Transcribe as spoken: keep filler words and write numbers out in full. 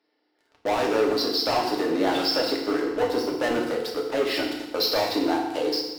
Why, though, was it started in the anaesthetic room? What is the benefit to the patient of starting that case